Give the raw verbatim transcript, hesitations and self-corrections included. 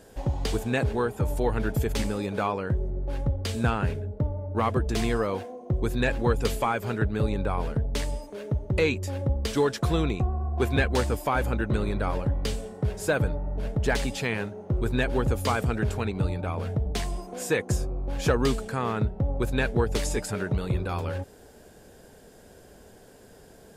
With net worth of four hundred fifty million dollars. nine. Robert De Niro, with net worth of five hundred million dollars. eight. George Clooney, with net worth of five hundred million dollars. seven. Jackie Chan, with net worth of five hundred twenty million dollars. six. Shah Rukh Khan, with net worth of six hundred million dollars.